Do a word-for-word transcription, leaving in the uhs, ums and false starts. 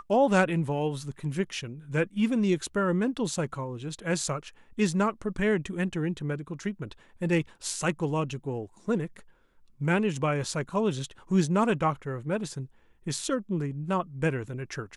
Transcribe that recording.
All that involves the conviction that even the experimental psychologist, as such, is not prepared to enter into medical treatment, and a psychological clinic, managed by a psychologist who is not a doctor of medicine, is certainly not better than a church.